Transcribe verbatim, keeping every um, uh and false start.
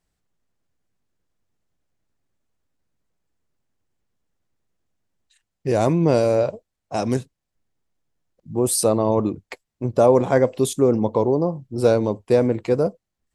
يا عم آه، مش- بص انا اقول لك، انت اول حاجه بتسلق المكرونه زي ما بتعمل كده.